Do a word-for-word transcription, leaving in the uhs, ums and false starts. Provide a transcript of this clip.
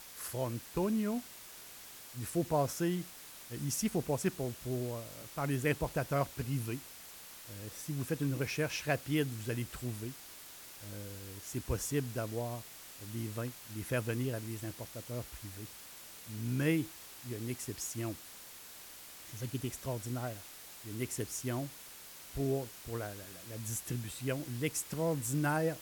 Frontonio. Il faut passer, ici, il faut passer pour, pour, euh, par les importateurs privés. Euh, si vous faites une recherche rapide, vous allez trouver. Euh, c'est possible d'avoir des vins, les faire venir avec des importateurs privés. Mais il y a une exception. C'est ça qui est extraordinaire. Il y a une exception pour, pour la, la, la distribution. L'extraordinaire